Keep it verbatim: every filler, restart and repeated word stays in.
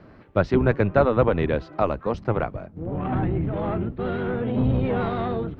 Va ser una cantada d'havaneres a la Costa Brava.